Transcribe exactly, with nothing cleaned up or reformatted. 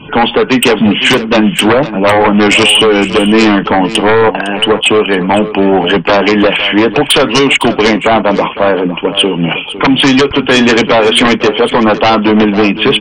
constaté qu'il y avait une fuite dans le toit. Alors, on a juste euh, donné un contrat à Toiture Raymond pour réparer la fuite, pour que ça dure jusqu'au printemps avant de refaire une toiture neuve. Comme c'est là, toutes les réparations ont été faites, on attend en deux mille vingt-six